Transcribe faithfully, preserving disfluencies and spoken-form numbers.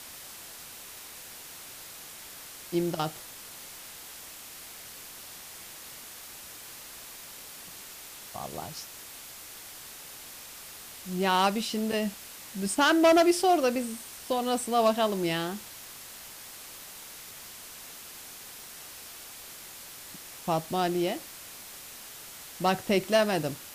İmdat. Vallahi işte. Ya abi şimdi sen bana bir sor da biz sonrasına bakalım ya. Fatma Ali'ye. Bak teklemedim.